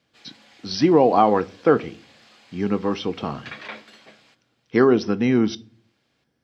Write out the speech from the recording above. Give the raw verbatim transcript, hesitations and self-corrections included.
zero hour thirty Universal Time. Here is the news.